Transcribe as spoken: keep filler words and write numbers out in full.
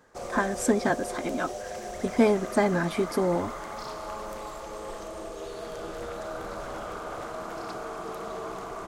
它剩下的材料，你可以再拿去做